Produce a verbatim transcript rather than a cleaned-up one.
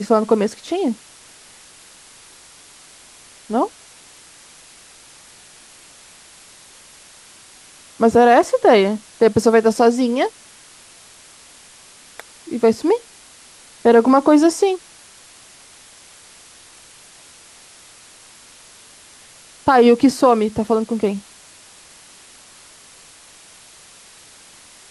Isso lá no começo que tinha? Não? Mas era essa a ideia. Daí a pessoa vai estar sozinha e vai sumir. Era alguma coisa assim. Tá, e o que some? Tá falando com quem?